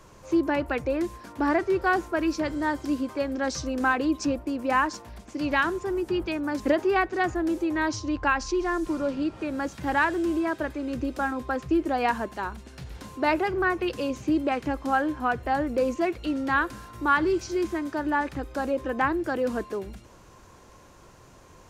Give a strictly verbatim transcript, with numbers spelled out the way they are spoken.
સિંહભાઈ પટેલ, ભારત વિકાસ પરિષદના શ્રી હિતેન્દ્ર શ્રીમાળી, જેપી વ્યાસ, શ્રી રામ સમિતિ તેમજ રથયાત્રા સમિતિના શ્રી કાશીરામ પુરોહિત તેમજ થરાદ મીડિયા પ્રતિનિધિ પણ ઉપસ્થિત રહ્યા હતા। બેઠક માટે એસી બેઠક હોલ હોટલ ડેઝર્ટ ઇનના માલિક શ્રી શંકરલાલ ઠક્કરે પ્રદાન કર્યો હતો।